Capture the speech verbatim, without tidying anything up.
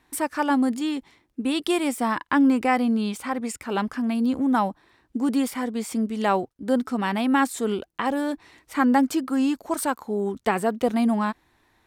आसा खालामो दि बे गेरेजआ आंनि गारिनि सार्भिस खालामखांनायनि उनाव गुदि सार्भिसिं बिलआव दोनखोमानाय मासुल आरो सानदांथि गैयै खर्साखौ दाजाबदेरनाय नङा।